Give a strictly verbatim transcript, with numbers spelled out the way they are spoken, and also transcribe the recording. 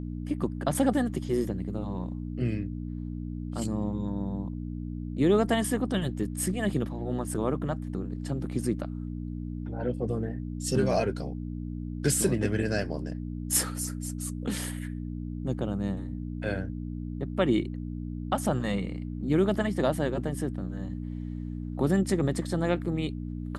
結構朝方になって気づいたんだけど、うん、あのー、夜型にすることによって次の日のパフォーマンスが悪くなってってことでちゃんと気づいた。なるほどね。それはあるかも。うん、ぐっすり眠れないもんね。そうそうそうそう。だからね、うん、やっぱり朝ね、夜型の人が朝型にするとね、午前中がめちゃくちゃ長く見